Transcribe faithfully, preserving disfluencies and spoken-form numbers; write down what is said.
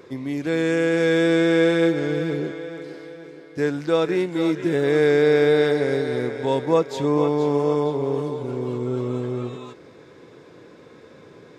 میره دلداری میده بابا تو